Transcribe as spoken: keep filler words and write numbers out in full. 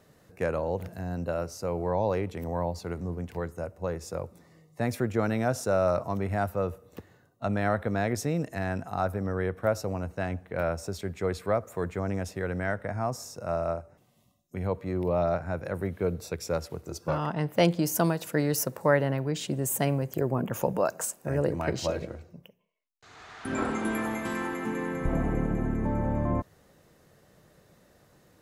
get old, and uh, so we're all aging, and we're all sort of moving towards that place. So thanks for joining us. Uh, on behalf of America Magazine and Ave Maria Press, I want to thank uh, Sister Joyce Rupp for joining us here at America House. Uh, we hope you uh, have every good success with this book. Oh, and thank you so much for your support, and I wish you the same with your wonderful books. I really appreciate it. My pleasure.